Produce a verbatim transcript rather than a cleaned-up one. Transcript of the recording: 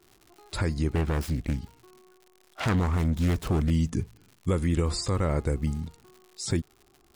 طیب وزیری. هماهنگی تولید و ویراستار ادبی